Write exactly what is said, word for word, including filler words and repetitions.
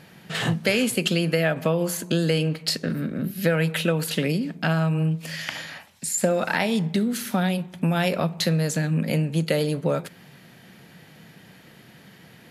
Basically, they are both linked very closely. Um, so I do find my optimism in the daily work.